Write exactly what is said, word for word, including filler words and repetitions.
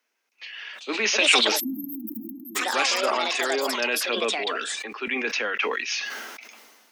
Movie Central was west of the Ontario-Manitoba border, including the territories.